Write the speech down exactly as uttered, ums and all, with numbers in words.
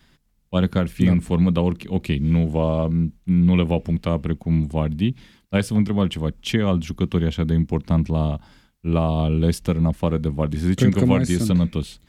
pare că ar fi da. în formă, dar ok, nu, va, nu le va puncta precum Vardy. Dar hai să vă întreb altceva. Ce alt jucător e așa de important la, la Leicester în afară de Vardy? Să zicem Cred că, că Vardy e sunt. sănătos.